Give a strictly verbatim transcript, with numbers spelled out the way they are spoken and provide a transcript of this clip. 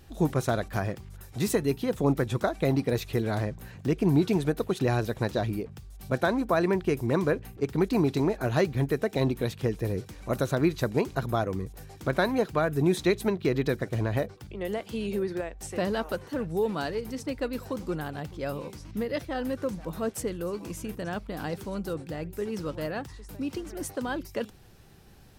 खूब फंसा रखा है, जिसे देखिए फोन पर झुका कैंडी क्रश खेल रहा है, लेकिन मीटिंग्स में तो कुछ लिहाज रखना चाहिए। बरतानवी पार्लियामेंट के एक मेंबर एक कमेटी मीटिंग में अढ़ाई घंटे तक कैंडी क्रश खेलते रहे और तस्वीर छप गई अखबारों में। बरतानवी अखबार द न्यू स्टेट्समैन के एडिटर का कहना है, पहला पत्थर वो मारे जिसने कभी खुद गुनाह ना किया हो। मेरे ख्याल में तो बहुत से लोग इसी तरह अपने आईफोन्स और ब्लैकबेरीज वगैरह मीटिंग्स में इस्तेमाल कर